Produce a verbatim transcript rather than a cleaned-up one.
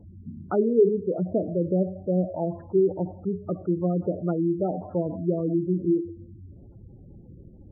Are you ready to accept the death stare or stare of disapproval that might result from your using it?